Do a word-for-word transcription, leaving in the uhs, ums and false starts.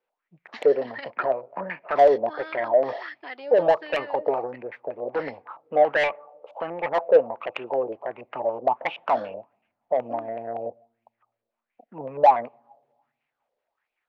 してるのとかを払いの方を思っちゃうことあるんですけど、でもまだせんごひゃくえんのかき氷食べたら、まあ確かにお前を、まあ